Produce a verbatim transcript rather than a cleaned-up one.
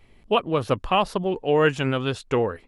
What was the possible origin of this story?